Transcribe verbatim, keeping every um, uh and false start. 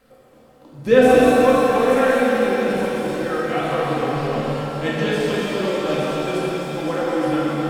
This is what we're going to do in the spirit. And just so you know, like, this is for whatever reason,